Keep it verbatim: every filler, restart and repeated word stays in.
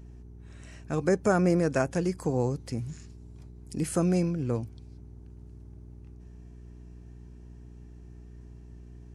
הרבה פעמים ידעת לקרוא אותי. לפעמים לא.